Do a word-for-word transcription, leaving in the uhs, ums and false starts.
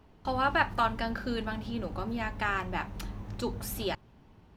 เพราะว่าแบบตอนกลางคืนบางทีหนูก็มีอาการแบบจุกเสียด